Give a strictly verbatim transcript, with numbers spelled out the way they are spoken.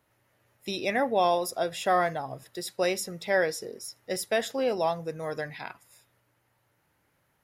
The inner walls of Sharonov display some terraces, especially along the northern half.